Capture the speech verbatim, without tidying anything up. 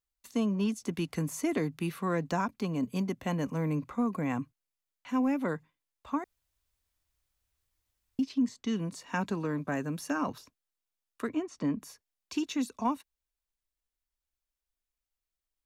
thing needs to be considered before adopting an independent learning program. However, part of teaching students how to learn by themselves. For instance, teachers often